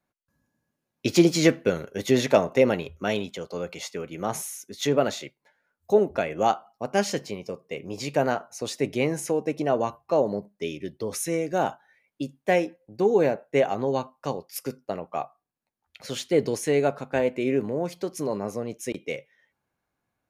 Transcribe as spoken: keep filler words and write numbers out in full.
いちにちじゅっぷん宇宙時間をテーマに毎日お届けしております宇宙話。今回は私たちにとって身近な、そして幻想的な輪っかを持っている土星が一体どうやってあの輪っかを作ったのか、そして土星が抱えているもう一つの謎について